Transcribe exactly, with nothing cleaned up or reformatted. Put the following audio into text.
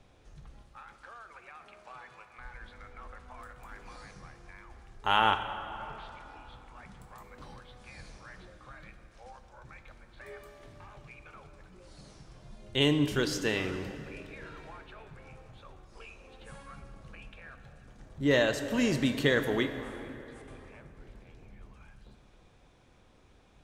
Ah. Interesting. Yes, please be careful. We